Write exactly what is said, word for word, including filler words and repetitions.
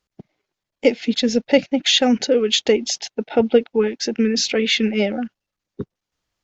It features a picnic shelter which dates to the Public Works Administration era.